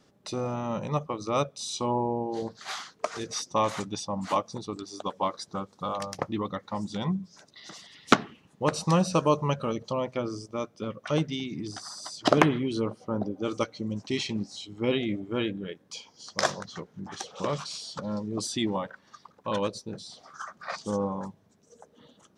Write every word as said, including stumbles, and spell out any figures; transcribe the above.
uh, enough of that. So let's start with this unboxing. So this is the box that uh, debugger comes in. What's nice about Microelectronica is that their I D E is very user friendly. Their documentation is very very great. So let's open this box and you'll see why. Oh, what's this? So